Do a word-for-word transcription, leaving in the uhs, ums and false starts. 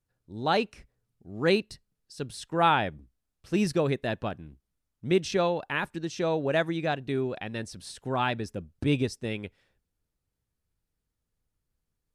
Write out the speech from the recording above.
Like, rate, subscribe. Please go hit that button. Mid-show, after the show, whatever you got to do, and then subscribe is the biggest thing.